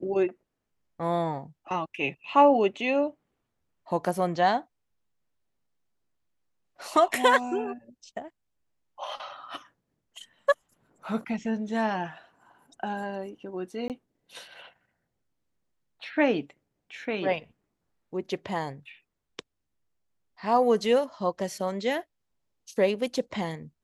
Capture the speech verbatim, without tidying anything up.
would, 어, 아, 오케이. How would you, 헛가손자? 헐, 헛가손자? 헛가손자. 아, 이게 뭐지? Trade, trade. Right. With Japan. How would you, 헛가손자, trade with Japan?